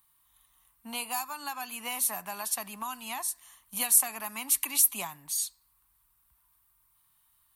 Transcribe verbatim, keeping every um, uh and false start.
Negaven la validesa de les cerimònies i els sagraments cristians.